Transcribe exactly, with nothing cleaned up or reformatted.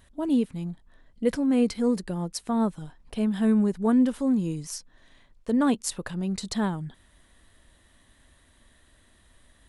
One evening, little maid Hildegard's father came home with wonderful news. The knights were coming to town.